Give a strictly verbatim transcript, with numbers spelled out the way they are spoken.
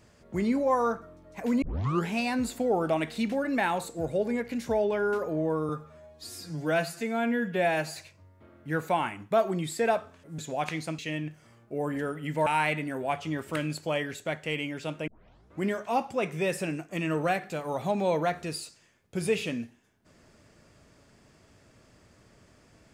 When you are, when you your hands forward on a keyboard and mouse, or holding a controller, or resting on your desk, you're fine. But when you sit up, just watching something, or you're you've died and you're watching your friends play, or spectating or something, when you're up like this in an, in an erecta or a Homo erectus position,